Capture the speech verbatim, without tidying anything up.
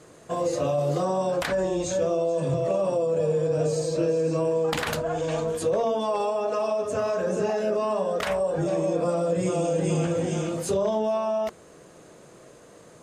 سازان ای شاهکار دست دار تو بالاتر ز بالا بی‌بری تو